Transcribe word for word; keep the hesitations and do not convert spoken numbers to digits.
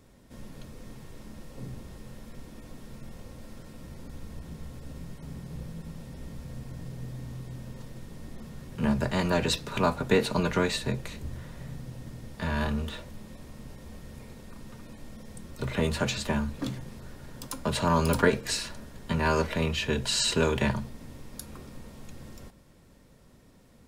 And at the end I just pull up a bit on the joystick and the plane touches down. I'll turn on the brakes and now the plane should slow down.